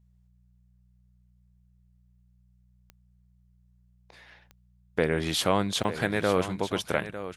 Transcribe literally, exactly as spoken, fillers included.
Pero si son, son géneros un poco extraños.